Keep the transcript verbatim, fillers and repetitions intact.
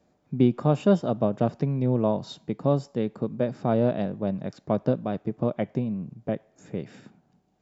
be cautious about drafting new laws because they could backfire and when exploited by people acting in bad faith